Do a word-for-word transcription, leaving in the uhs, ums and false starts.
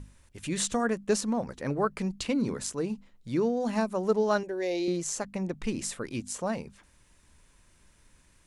If you start at this moment and work continuously, you'll have a little under a second apiece for each slave.